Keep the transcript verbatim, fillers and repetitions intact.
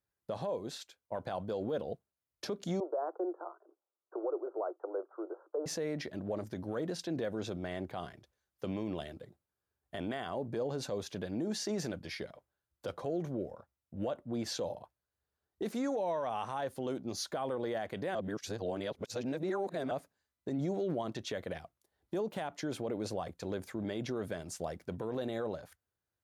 The host, our pal Bill Whittle, took you back in time to what it was like to live through the space age and one of the greatest endeavors of mankind, the moon landing. And now, Bill has hosted a new season of the show, The Cold War, What We Saw. If you are a highfalutin scholarly academic, then you will want to check it out. Bill captures what it was like to live through major events like the Berlin airlift,